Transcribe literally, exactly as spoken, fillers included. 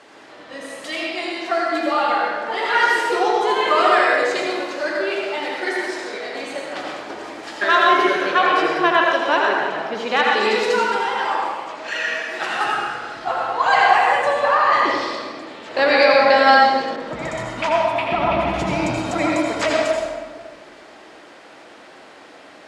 This stinking turkey butter. It has salted butter, the shape of a turkey and a Christmas tree. And they said, how would you, how would you cut up the butter? Because you'd have to use it. Why? Why is it so bad? There we go, we're done.